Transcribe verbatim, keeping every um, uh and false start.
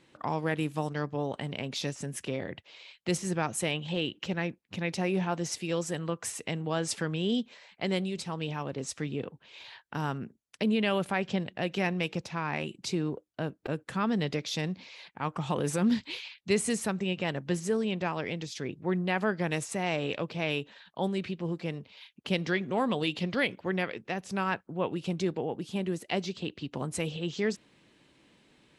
already vulnerable and anxious and scared. This is about saying, hey, can I, can I tell you how this feels and looks and was for me? And then you tell me how it is for you. Um, and, you know, if I can, again, make a tie to a, a common addiction, alcoholism, this is something, again, a bazillion dollar industry. We're never going to say, okay, only people who can, can drink normally can drink. We're never, that's not what we can do. But what we can do is educate people and say, hey, here's